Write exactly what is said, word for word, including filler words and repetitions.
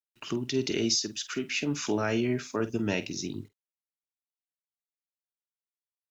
included a subscription flyer for the magazine.